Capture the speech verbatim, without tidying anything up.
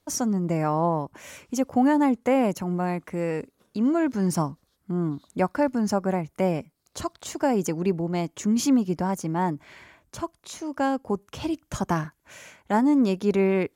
했었는데요. 이제 공연할 때 정말 그 인물 분석, 음, 역할 분석을 할 때 척추가 이제 우리 몸의 중심이기도 하지만 척추가 곧 캐릭터다 라는 얘기를